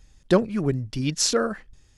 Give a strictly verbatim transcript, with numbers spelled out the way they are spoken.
"Don't you indeed, sir?"